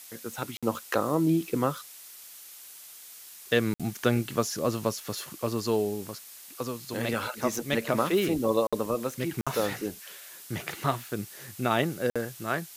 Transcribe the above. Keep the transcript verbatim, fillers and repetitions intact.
Das habe ich noch gar nie gemacht. Ähm, und dann was, also was, was, also so, was, also so äh, Mac, ja, diese McCafé oder, oder was gibt's da? McMuffin. Nein, äh, nein.